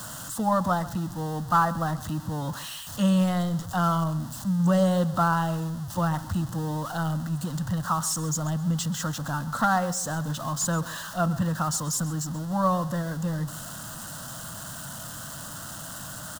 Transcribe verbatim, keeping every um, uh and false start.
for Black people, by Black people, and um, led by Black people. Um, you get into Pentecostalism. I mentioned Church of God in Christ. Uh, there's also um, the Pentecostal Assemblies of the World. There, there.